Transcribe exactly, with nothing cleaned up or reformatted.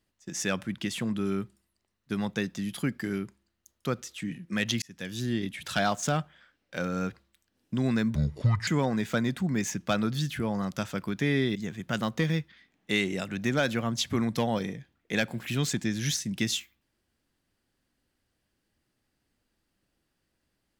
C'est, c'est un peu une question de, de mentalité du truc. Euh, toi, tu, Magic, c'est ta vie et tu tryhards ça. Euh, nous, on aime beaucoup, tu vois, on est fans et tout, mais c'est pas notre vie, tu vois. On a un taf à côté, il n'y avait pas d'intérêt. Et le débat a duré un petit peu longtemps. Et, et la conclusion, c'était juste, c'est une question.